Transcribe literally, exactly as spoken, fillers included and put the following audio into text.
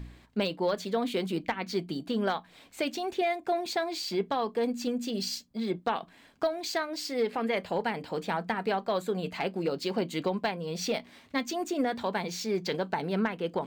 美国期中选举大致底定了，所以今天工商时报跟经济日报，工商是放在头版头条大标告诉你台股有机会直攻半年线，那经济呢头版是整个版面卖给广